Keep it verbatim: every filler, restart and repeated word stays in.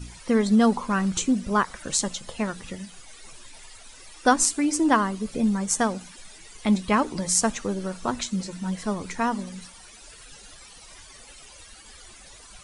There is no crime too black for such a character. Thus reasoned I within myself, and doubtless such were the reflections of my fellow travelers.